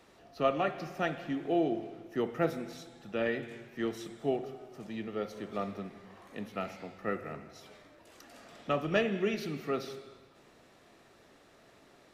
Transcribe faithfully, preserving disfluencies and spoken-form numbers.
So I'd like to thank you all for your presence today, for your support for the University of London international programmes. Now, the main reason for us